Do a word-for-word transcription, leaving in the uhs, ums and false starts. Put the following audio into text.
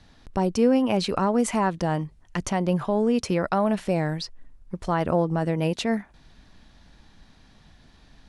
"By doing as you always have done, attending wholly to your own affairs," replied Old Mother Nature.